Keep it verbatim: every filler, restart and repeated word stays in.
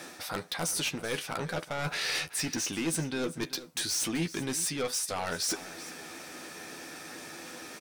fantastischen Welt verankert war, zieht es Lesende mit To Sleep in a Sea of Stars.